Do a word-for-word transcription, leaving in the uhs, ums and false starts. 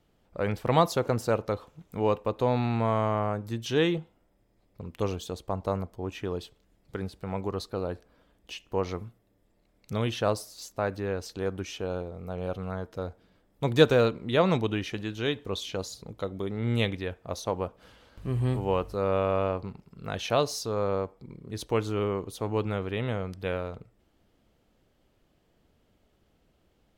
информацию о концертах. Вот, потом э, диджей, там тоже все спонтанно получилось. В принципе, могу рассказать чуть позже. Ну и сейчас стадия следующая, наверное, это... Ну, где-то я явно буду еще диджеить, просто сейчас ну, как бы негде особо. Uh-huh. Вот. А сейчас использую свободное время для...